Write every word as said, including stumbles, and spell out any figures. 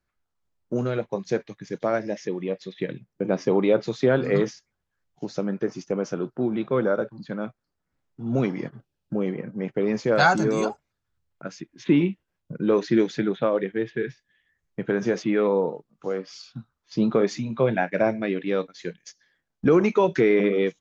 uno de los conceptos que se paga es la seguridad social. Pues la seguridad social Ujú. es justamente el sistema de salud público y la verdad que funciona muy bien, muy bien. Mi experiencia ¿Te ha has atendido? sido así. Sí, lo, sí, lo, sí lo he usado varias veces. Mi experiencia ha sido, pues, cinco de cinco en la gran mayoría de ocasiones. Lo único que